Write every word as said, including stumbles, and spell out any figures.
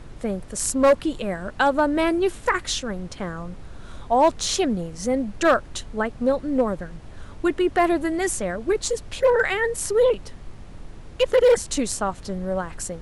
Think the smoky air of a manufacturing town, all chimneys and dirt like Milton Northern, would be better than this air, which is pure and sweet, if it is too soft and relaxing.